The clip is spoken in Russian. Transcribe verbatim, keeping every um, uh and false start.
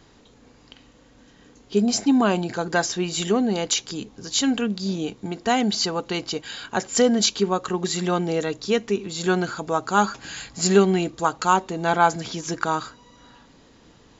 Я не снимаю никогда свои зеленые очки. Зачем другие? Метаемся вот эти оценочки вокруг, зеленые ракеты в зеленых облаках, зеленые плакаты на разных языках.